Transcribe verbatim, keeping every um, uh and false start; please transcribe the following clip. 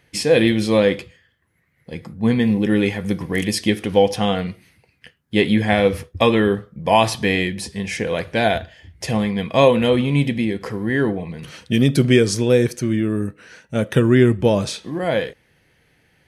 He said, he was like, like women literally have the greatest gift of all time. Yet you have other boss babes and shit like that telling them, oh, no, you need to be a career woman. You need to be a slave to your uh, career boss. Right.